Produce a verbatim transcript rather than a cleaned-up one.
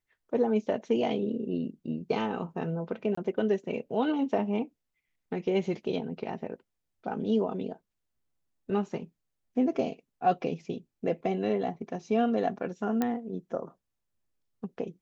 pues la amistad sigue ahí y, y ya, o sea, no porque no te contesté un mensaje, no quiere decir que ya no quiera ser tu amigo o amiga. No sé. Siento que, ok, sí, depende de la situación, de la persona y todo. Ok.